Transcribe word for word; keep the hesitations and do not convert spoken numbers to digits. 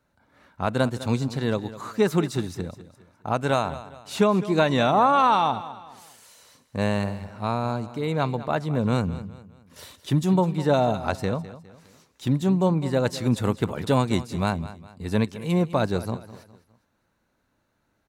아들한테 정신 차리라고 크게 소리쳐 주세요. 아들아, 시험 기간이야. 네, 아, 이 게임에 한번 빠지면은 김준범 기자 아세요? 김준범 기자가 지금 저렇게 멀쩡하게 있지만 예전에 게임에 빠져서